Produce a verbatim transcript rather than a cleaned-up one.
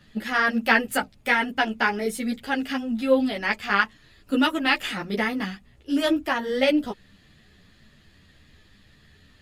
การการจัดการต่างๆในชีวิตค่อนข้างยุ่งเลยนะคะคุณพ่อคุณแม่ขาไม่ได้นะเรื่องการเล่นของ